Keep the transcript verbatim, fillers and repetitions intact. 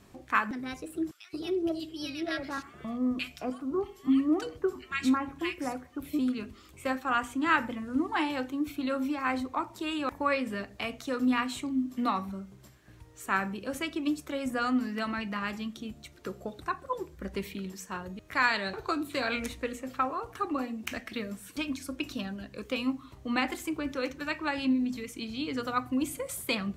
focado na assim. Filho, é, é tudo muito mais complexo. Filho, você vai falar assim, ah, Brenda, não é, eu tenho filho, eu viajo, ok. A coisa é que eu me acho nova, sabe? Eu sei que vinte e três anos é uma idade em que, tipo, teu corpo tá pronto pra ter filho, sabe? Cara, quando você olha no espelho, você fala, ó o tamanho da criança. Gente, eu sou pequena, eu tenho um metro e cinquenta e oito, apesar que o Wagner me mediu esses dias, eu tava com um e sessenta.